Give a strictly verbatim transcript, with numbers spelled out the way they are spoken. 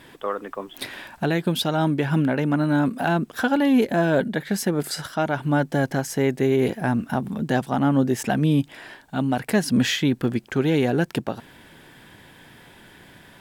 علیکم علیکم سلام. بیا هم نړۍ مننه. خغلی ډاکټر صاحب افتخار احمد تاسو د د افغانانو د اسلامي مرکز مشري په وکټوريا ایالت کې په